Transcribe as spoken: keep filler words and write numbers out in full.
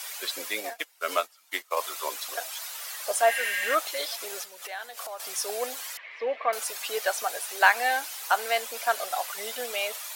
es eine Dinge gibt, wenn man zu viel Cortison zunimmt. Das heißt, es ist wirklich dieses moderne Cortison so konzipiert, dass man es lange anwenden kann und auch regelmäßig